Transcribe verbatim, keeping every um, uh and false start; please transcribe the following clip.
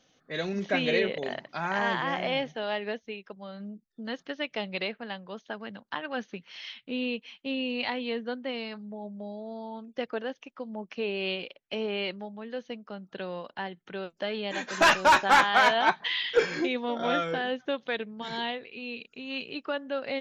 Era un Sí, cangrejo. ah, Ah, ah, ah, ya. eso, algo así, como un- una especie de cangrejo, langosta, bueno, algo así. Y, y ahí es donde Momo, ¿te acuerdas que como que eh, Momo los encontró al prota y a la peligrosada? Y Momo Ah, está súper mal y, y, y cuando